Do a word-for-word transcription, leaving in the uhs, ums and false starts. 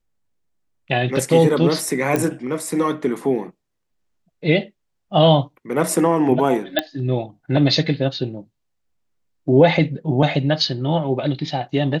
يعني انت ناس بتقعد كتيرة طول بنفس جهاز، بنفس نوع التليفون، ايه؟ اه. بنفس نوع كلهم من الموبايل. نفس النوع، عندنا مشاكل في نفس النوع. وواحد وواحد نفس النوع وبقاله تسعة ايام